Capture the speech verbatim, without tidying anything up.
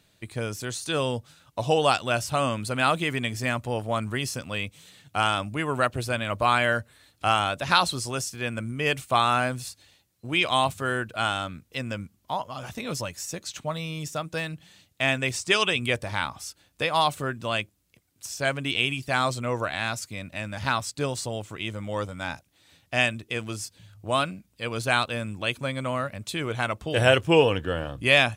because there's still a whole lot less homes. I mean, I'll give you an example of one recently. Um, we were representing a buyer. Uh, the house was listed in the mid fives. We offered um, in the, I think it was like six twenty something, and they still didn't get the house. They offered like seventy, eighty thousand over asking, and the house still sold for even more than that. And it was, one, it was out in Lake Linganore, and two, it had a pool. It had a pool on the ground. Yeah,